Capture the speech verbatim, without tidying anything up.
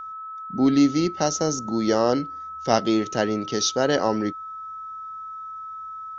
بولیوی پس از گویان فقیرترین کشور امریکا